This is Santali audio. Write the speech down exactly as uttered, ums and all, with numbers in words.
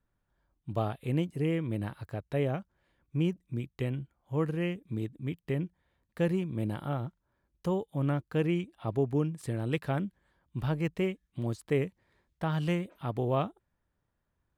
ᱵᱟ ᱮᱱᱮᱡ ᱨᱮ ᱢᱮᱱᱟᱜ ᱟᱠᱟᱫ ᱛᱟᱭᱟ ᱢᱤᱫ ᱢᱤᱫᱴᱮᱱ ᱦᱚᱲᱨᱮ ᱢᱤᱫ ᱢᱤᱫᱴᱮᱱ ᱠᱟᱹᱨᱤ ᱢᱮᱱᱟᱜᱼᱟ ᱾ᱛᱚ ᱚᱱᱟ ᱠᱟᱹᱨᱤ ᱟᱵᱚᱵᱚᱱ ᱥᱮᱬᱟ ᱞᱮᱠᱷᱟᱱ ᱵᱷᱟᱜᱮᱛᱮ ᱢᱚᱸᱡᱽᱛᱮ ᱛᱟᱦᱞᱮ ᱟᱵᱚᱣᱟᱜ